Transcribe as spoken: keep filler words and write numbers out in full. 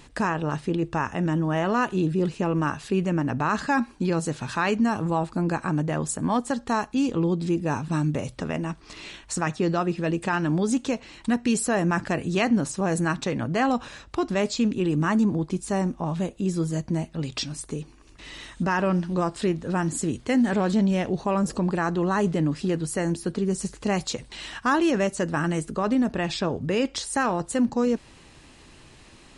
Karla Filipa Emanuela i Wilhelma Friedemana Bacha, Jozefa Haydna, Wolfganga Amadeusa Mozarta i Ludviga van Beethovena. Svaki od ovih velikana muzike napisao je makar jedno svoje značajno delo pod većim ili manjim uticajem ove izuzetne ličnosti. Baron Gottfried van Swieten rođen je u holandskom gradu Leidenu hiljadu sedamsto trideset treće. ali je već sa dvanaest godina prešao u Beč sa ocem koji je